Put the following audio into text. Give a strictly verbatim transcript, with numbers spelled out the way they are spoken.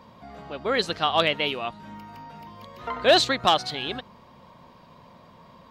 Wait, where is the car? Okay, there you are. Go to Street Pass team.